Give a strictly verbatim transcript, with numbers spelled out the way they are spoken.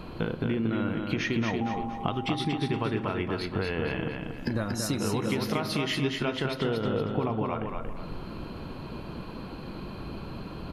din Chișinău. Aduceți-ne câteva detalii despre da, sigur, orchestrație și despre această colaborare.